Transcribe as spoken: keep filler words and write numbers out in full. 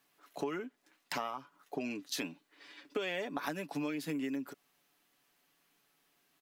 골다공증, 뼈에 많은 구멍이 생기는 그